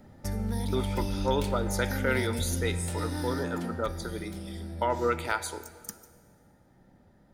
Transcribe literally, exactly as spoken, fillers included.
It was proposed by the Secretary of State for Employment and Productivity, Barbara Castle.